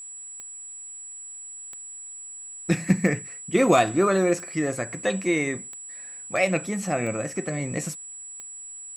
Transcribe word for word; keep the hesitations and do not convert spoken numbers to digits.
Yo igual, yo igual hubiera escogido esa. ¿Qué tal que... Bueno, quién sabe, ¿verdad? Es que también esas...